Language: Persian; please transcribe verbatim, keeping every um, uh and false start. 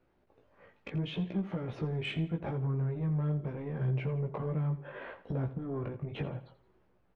که به شکل فرسایشی به توانایی من برای انجام کارم لطمه وارد می‌کرد.